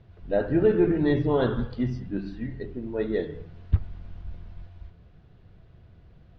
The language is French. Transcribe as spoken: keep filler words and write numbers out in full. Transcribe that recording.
La durée de lunaison indiquée ci-dessus est une moyenne.